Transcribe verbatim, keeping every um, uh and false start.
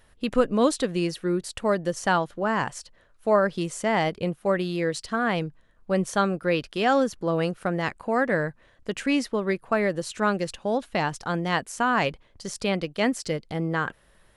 He put most of these routes toward the southwest, for, he said, in forty years' time, when some great gale is blowing from that quarter, the trees will require the strongest holdfast on that side to stand against it and not